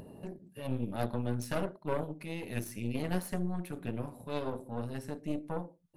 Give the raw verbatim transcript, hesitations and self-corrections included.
em, a comenzar con que eh, si bien hace mucho que no juego juegos de ese tipo,